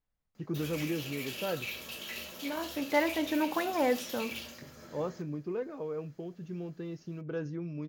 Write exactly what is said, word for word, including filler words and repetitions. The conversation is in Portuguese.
Fica duas agulhas negras, sabe? Nossa, interessante, eu não conheço. Nossa, é muito legal. É um ponto de montanha, assim, no Brasil muito